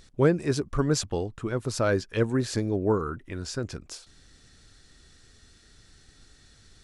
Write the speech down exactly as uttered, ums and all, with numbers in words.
When is it permissible to emphasize every single word in a sentence?